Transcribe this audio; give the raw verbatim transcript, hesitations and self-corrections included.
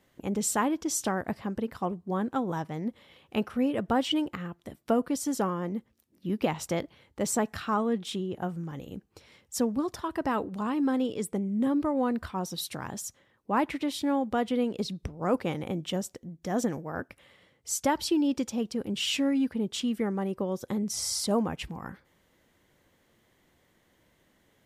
and decided to start a company called one eleven and create a budgeting app that focuses on, you guessed it, the psychology of money. So we'll talk about why money is the number one cause of stress, why traditional budgeting is broken and just doesn't work, steps you need to take to ensure you can achieve your money goals, and so much more.